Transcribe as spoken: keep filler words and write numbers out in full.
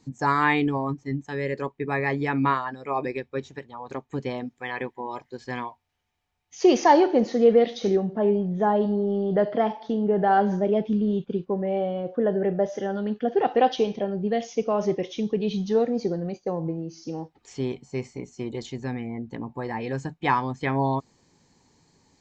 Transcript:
zaino, senza avere troppi bagagli a mano, robe che poi ci perdiamo troppo tempo in aeroporto, se no. Sì, sai, io penso di averceli un paio di zaini da trekking da svariati litri, come quella dovrebbe essere la nomenclatura, però c'entrano diverse cose per cinque dieci giorni, secondo me stiamo benissimo. Sì, sì, sì, sì, decisamente, ma poi dai, lo sappiamo, siamo